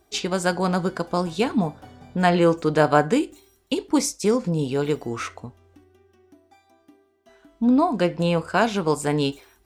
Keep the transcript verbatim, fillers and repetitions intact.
чьего загона выкопал яму, налил туда воды и пустил в нее лягушку. Много дней ухаживал за ней,